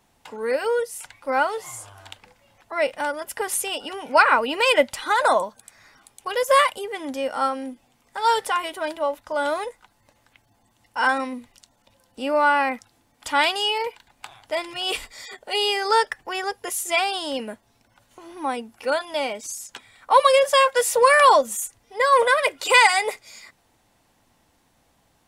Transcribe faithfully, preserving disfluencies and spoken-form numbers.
grows? Grows? Alright, uh, let's go see it. You, wow, you made a tunnel. What does that even do? Um, hello, Tahu twenty twelve clone. Um, you are tinier than me. We look, we look the same. Oh my goodness. Oh my goodness, I have the swirls. No, not again.